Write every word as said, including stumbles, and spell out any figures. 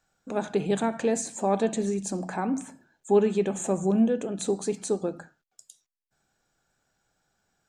brachte Herakles, forderte sie zum Kampf, wurde jedoch verwundet und zog sich zurück.